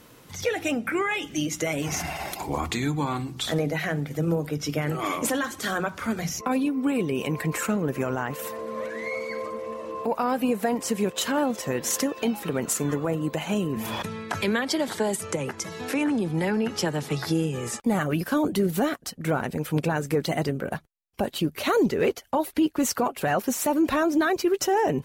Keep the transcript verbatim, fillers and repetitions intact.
You're looking great these days. What do you want? I need a hand with the mortgage again. Oh. It's the last time, I promise. Are you really in control of your life? Or are the events of your childhood still influencing the way you behave? Imagine a first date, feeling you've known each other for years. Now, you can't do that driving from Glasgow to Edinburgh. But you can do it off-peak with ScotRail for seven pounds ninety return.